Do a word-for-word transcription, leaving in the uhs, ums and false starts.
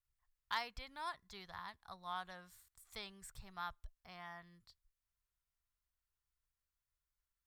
I did not do that. A lot of things came up and